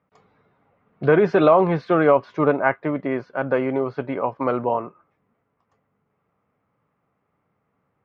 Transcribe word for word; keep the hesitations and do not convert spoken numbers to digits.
There is a long history of student activities at the University of Melbourne.